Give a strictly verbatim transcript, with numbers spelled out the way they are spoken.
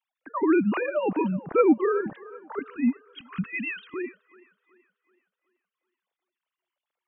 Recorded by Alvin Boberg. Quickly, spontaneously.